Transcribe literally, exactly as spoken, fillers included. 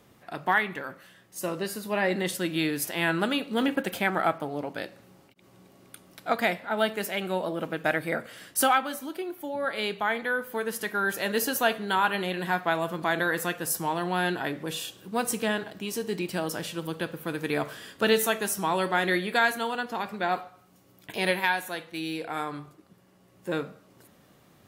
a binder. So this is what I initially used. And let me, let me put the camera up a little bit. Okay, I like this angle a little bit better here. So I was looking for a binder for the stickers, and this is like not an eight and a half by eleven binder. It's like the smaller one. I wish, once again, these are the details I should have looked up before the video, but it's like the smaller binder. You guys know what I'm talking about. And it has like the, um, the